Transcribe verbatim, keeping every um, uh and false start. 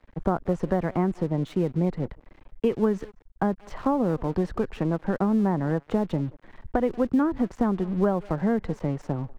I thought this a better answer than she admitted. It was a tolerable description of her own manner of judging, but it would not have sounded well for her to say so.